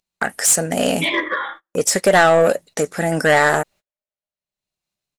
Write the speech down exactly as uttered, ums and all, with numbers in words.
and they they took it out, they put in grass,